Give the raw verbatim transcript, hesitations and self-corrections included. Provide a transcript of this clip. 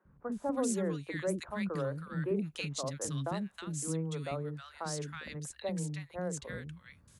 For several, For several years, years, the Great Conqueror, Conqueror engaged himself in bouncing, doing rebellious tribes and extending his territory.